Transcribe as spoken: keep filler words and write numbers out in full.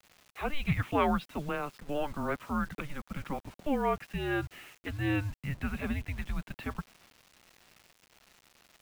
how do you get your flowers to last longer? I've heard, you know, put a drop of Clorox in, and then it, does it have anything to do with the temperature?